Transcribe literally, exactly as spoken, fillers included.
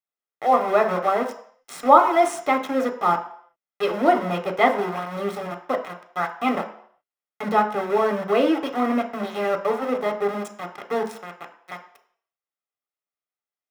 or whoever it was, swung this statue as a pod. It would make a deadly one using the foot for a handle. And Doctor Warren waved the ornament in the air over the dead woman's head to illustrate that fact.